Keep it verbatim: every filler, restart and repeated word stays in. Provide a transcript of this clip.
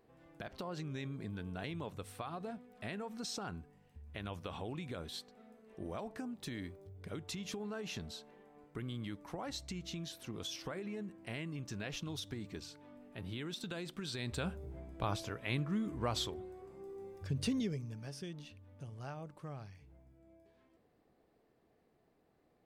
baptizing them in the name of the Father and of the Son and of the Holy Ghost. Welcome to Go Teach All Nations, bringing you Christ teachings through Australian and international speakers. And here is today's presenter, Pastor Andrew Russell. Continuing the message, The Loud Cry.